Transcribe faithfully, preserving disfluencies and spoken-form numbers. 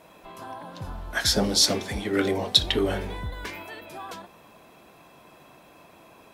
Exam is something you really want to do, and